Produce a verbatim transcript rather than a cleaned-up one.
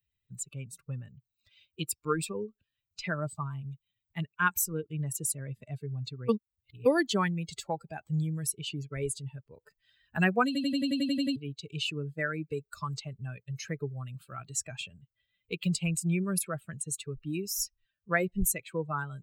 against women. It's brutal, terrifying, and absolutely necessary for everyone to read. Laura joined me to talk about the numerous issues raised in her book, and I wanted to issue a very big content note and trigger warning for our discussion. It contains numerous references to abuse, rape and sexual violence,